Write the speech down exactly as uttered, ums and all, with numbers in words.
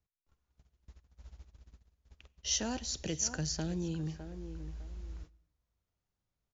шар с предсказаниями